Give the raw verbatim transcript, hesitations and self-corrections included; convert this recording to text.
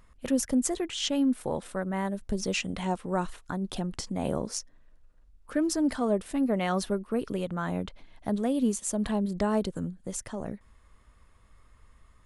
It was considered shameful for a man of position to have rough, unkempt nails. Crimson-colored fingernails were greatly admired, and ladies sometimes dyed them this color.